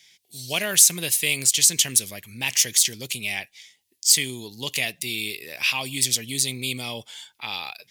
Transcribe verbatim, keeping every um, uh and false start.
what are some of the things, just in terms of like metrics you're looking at to look at the how users are using Mimo, uh,